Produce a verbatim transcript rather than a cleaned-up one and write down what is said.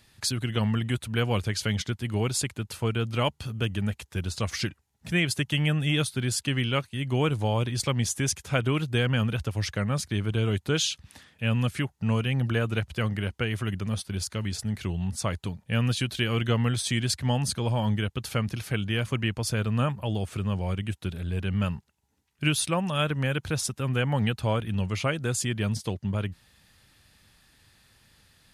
Seks uker gammel gutt ble varetektsfengslet i går siktet for drap, begge nekter straffskyld. Knivstikkingen i østerrikske Villach i går var islamistisk terror, det mener etterforskerne, skriver Reuters. En fjortenåring ble drept i angrepet ifølge den østerrikske avisen Kronen Zeitung. En tjuetre år gammel syrisk mann skal ha angrepet fem tilfeldige forbipasserende, alle ofrene var gutter eller menn. Russland er mer presset enn det mange tar innover seg, det sier Jens Stoltenberg.